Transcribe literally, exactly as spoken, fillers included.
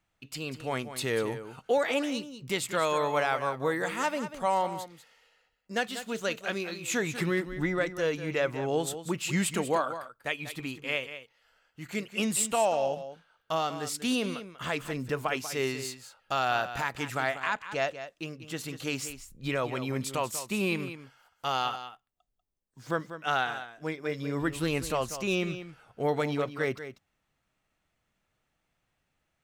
eighteen point two, or any distro or whatever, where you're having problems, not just with like, I mean, sure, you can re- rewrite the U dev rules, which used to work. That used to be it. You can install um, the Steam-devices uh, package via apt-get, in, just in case, you know, when you installed Steam, uh, from uh, when, when you originally installed Steam, or when you upgrade